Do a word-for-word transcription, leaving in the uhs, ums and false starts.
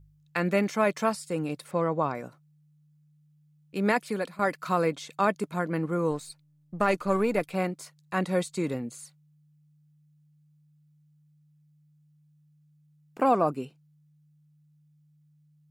and then try trusting it for a while. Immaculate Heart College Art Department Rules by Corrida Kent and her students. Prologi.